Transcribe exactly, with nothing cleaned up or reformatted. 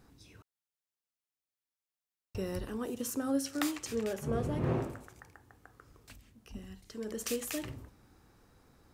You. Good. I want you to smell this for me. Tell me what it smells like. Good. Tell me what this tastes like.